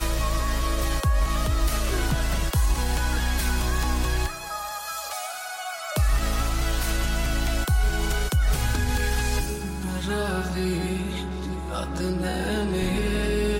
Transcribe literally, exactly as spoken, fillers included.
Ravi, atne mein